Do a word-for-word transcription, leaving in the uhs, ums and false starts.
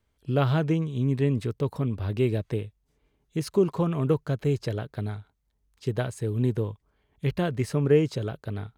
ᱞᱟᱦᱟᱫᱤᱱ ᱤᱧᱨᱮᱱ ᱡᱚᱛᱚᱠᱷᱚᱱ ᱵᱷᱟᱜᱮ ᱜᱟᱛᱮ ᱥᱠᱩᱞ ᱠᱷᱚᱱ ᱚᱰᱚᱠ ᱠᱟᱛᱮᱭ ᱪᱟᱞᱟᱜ ᱠᱟᱱᱟ ᱪᱮᱫᱟᱜ ᱥᱮ ᱩᱱᱤ ᱫᱚ ᱮᱴᱟᱜ ᱫᱤᱥᱚᱢ ᱨᱮᱭ ᱪᱟᱞᱟᱜ ᱠᱟᱱᱟ ᱾